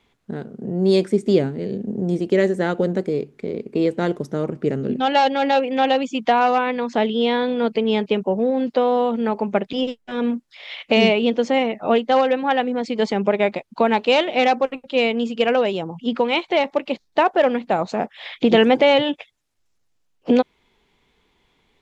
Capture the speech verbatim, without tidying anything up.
Ah, ni existía, él ni siquiera se daba cuenta que, que, que ella estaba al costado respirándole. No la, no la, vi- no la visitaban, no salían, no tenían tiempo juntos, no compartían. Mm. Eh, y entonces ahorita volvemos a la misma situación, porque aqu- con aquel era porque ni siquiera lo veíamos. Y con este es porque está, pero no está. O sea, literalmente Exacto. él